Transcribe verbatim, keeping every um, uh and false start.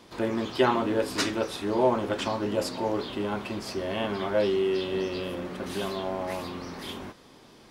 Sperimentiamo diverse situazioni, facciamo degli ascolti anche insieme, magari abbiamo